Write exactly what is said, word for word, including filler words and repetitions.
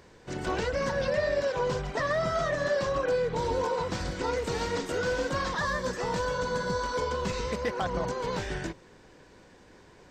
あの